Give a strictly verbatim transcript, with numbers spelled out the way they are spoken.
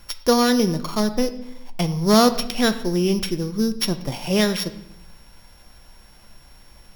thorn in the carpet and rubbed carefully into the roots of the hairs of